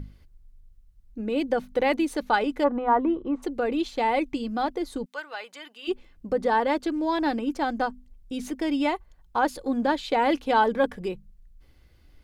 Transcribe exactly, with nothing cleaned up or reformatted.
में दफतरै दी सफाई करने आह्‌ली इस बड़ी शैल टीमा ते सुपरवाइजर गी बजारै च मुहाना नेईं चांह्दा, इस करियै अस उं'दा शैल ख्याल रखगे।